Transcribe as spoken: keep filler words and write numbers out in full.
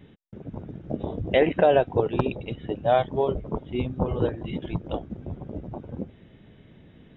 El caracolí es el árbol símbolo del distrito.